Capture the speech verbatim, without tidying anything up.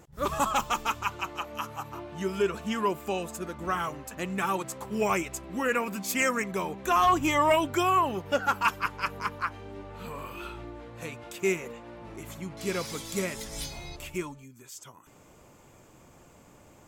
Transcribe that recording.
Your little hero falls to the ground, and now it's quiet. Where'd all the cheering go? Go, hero, go! Hey, kid, if you get up again, I'll kill you this time.